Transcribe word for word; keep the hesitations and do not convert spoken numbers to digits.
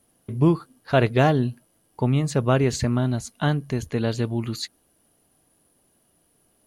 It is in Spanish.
El bug Jar-Gal comienza varias semanas antes de la revolución.